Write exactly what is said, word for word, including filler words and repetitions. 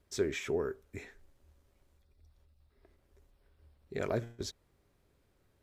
It's so short. Yeah, life is